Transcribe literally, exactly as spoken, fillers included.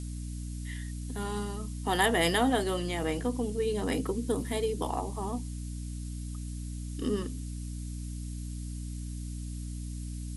Ờ, hồi nãy bạn nói là gần nhà bạn có công viên và bạn cũng thường hay đi bộ hả? Ừ.